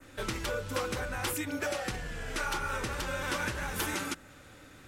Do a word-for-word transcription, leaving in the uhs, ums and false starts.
Mtoto akana sindo